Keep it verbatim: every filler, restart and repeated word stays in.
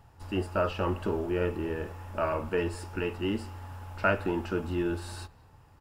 the installation tool where the uh, base plate is. Try to introduce